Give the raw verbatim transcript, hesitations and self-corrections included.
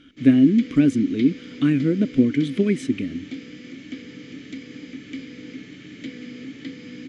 Then, presently, I heard the porter's voice again.